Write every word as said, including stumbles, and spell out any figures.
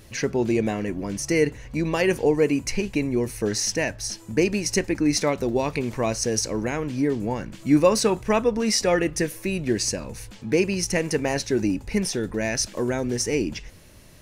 triple the amount it once did, you might have already taken your first steps. Babies typically start the walking process around year one. You've also probably started to feed yourself. Babies tend to master the pincer grasp around this age.